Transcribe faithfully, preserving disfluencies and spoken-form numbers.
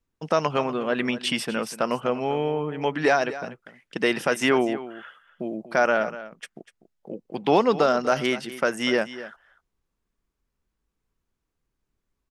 não tá no ramo do alimentício, né? Você tá no ramo imobiliário, cara. Que daí ele fazia o, o cara, tipo, o, o dono da, da rede fazia